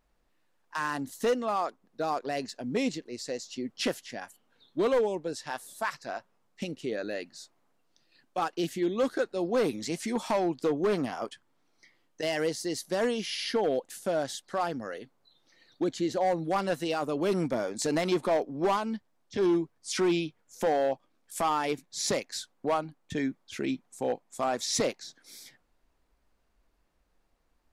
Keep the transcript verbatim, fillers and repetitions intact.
And Thin Dark Legs immediately says to you, chiff chaff. Willow Warblers have fatter, pinkier legs. But if you look at the wings, if you hold the wing out, there is this very short first primary, which is on one of the other wing bones. And then you've got one, two, three, four, five, six. One, two, three, four, five, six.